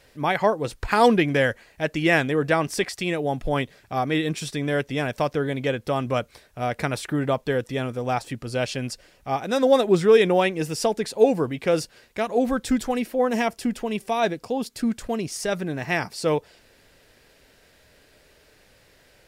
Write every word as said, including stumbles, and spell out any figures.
My heart was pounding there at the end. They were down sixteen at one point. Uh, made it interesting there at the end. I thought they were going to get it done, but uh, kind of screwed it up there at the end of their last few possessions. Uh, and then the one that was really annoying is the Celtics over, because got over two twenty-four and a half, two twenty-five. It closed two twenty-seven and a half. So